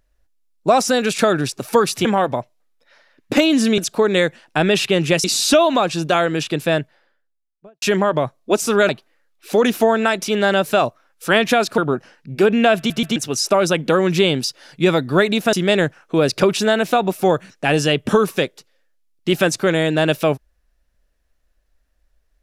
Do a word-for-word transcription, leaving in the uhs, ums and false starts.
Los Angeles Chargers, the first team. Harbaugh. Pains me, its coordinator at Michigan, Jesse, so much as a dire Michigan fan. But Jim Harbaugh, what's the record? forty-four and nineteen in the N F L. Franchise quarterback, good enough defense with stars like Derwin James. You have a great defensive coordinator who has coached in the N F L before. That is a perfect defense coordinator in the N F L.